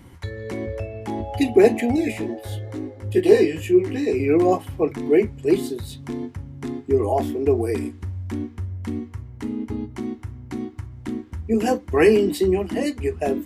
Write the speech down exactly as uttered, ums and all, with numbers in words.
Congratulations! Today is your day. You're off on great places. You're off and away. You have brains in your head. You have